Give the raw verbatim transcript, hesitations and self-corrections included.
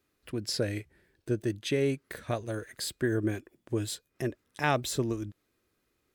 would say that the Jay Cutler experiment was an absolute